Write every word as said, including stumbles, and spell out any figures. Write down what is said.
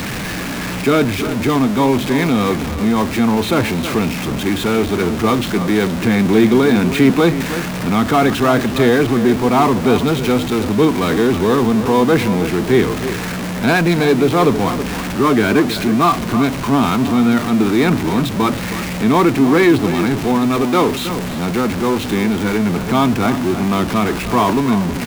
Judge Jonah Goldstein of New York General Sessions, for instance, he says that if drugs could be obtained legally and cheaply, the narcotics racketeers would be put out of business just as the bootleggers were when Prohibition was repealed. And he made this other point. Drug addicts do not commit crimes when they're under the influence, but in order to raise the money for another dose. Now, Judge Goldstein has had intimate contact with the narcotics problem in